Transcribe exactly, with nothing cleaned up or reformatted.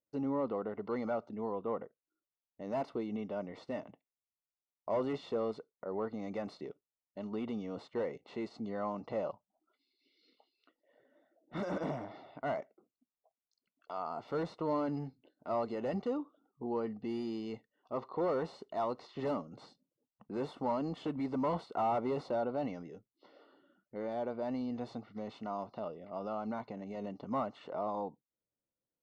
the New World Order to bring about the New World Order. And that's what you need to understand. All these shows are working against you and leading you astray, chasing your own tail. Alright. Uh, first one I'll get into would be, of course, Alex Jones. This one should be the most obvious out of any of you. Or out of any disinformation I'll tell you. Although I'm not going to get into much, I'll